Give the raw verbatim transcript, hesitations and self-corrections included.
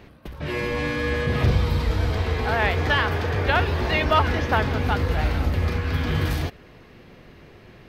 Alright, Sam, don't zoom off this time for fuck's sake.